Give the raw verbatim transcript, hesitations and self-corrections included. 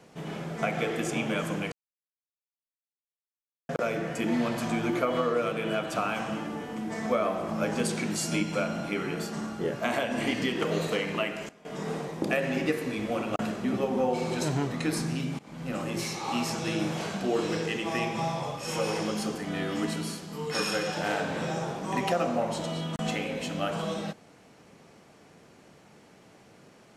I get this email from Nick. I didn't want to do the cover and I didn't have time. Well, I just couldn't sleep, and here it is. Yeah. And he did the whole thing, like, and he definitely wanted like a new logo, just mm-hmm. because he, you know, he's easily bored with anything, so he wanted something new, which was perfect, and it kind of marks change, and like,